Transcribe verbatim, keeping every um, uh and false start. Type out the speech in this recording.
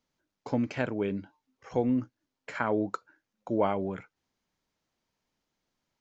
Cwm Cerwyn, rhwng cawg gwawr.